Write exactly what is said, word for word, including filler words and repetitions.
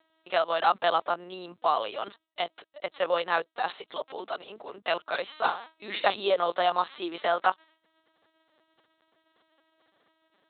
voidaan pelata niin paljon, että et se voi näyttää sit lopulta niin kuin telkkarissa yhtä hienolta ja massiiviselta.